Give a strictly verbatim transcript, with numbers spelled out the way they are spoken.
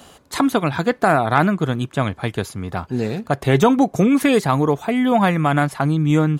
참석을 하겠다라는 그런 입장을 밝혔습니다. 네. 그러니까 대정부 공세장으로 활용할 만한 상임위원